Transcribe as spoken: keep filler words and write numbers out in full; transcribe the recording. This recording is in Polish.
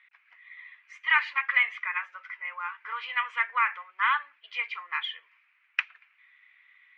Straszna klęska nas dotknęła. Grozi nam zagładą, nam i dzieciom naszym.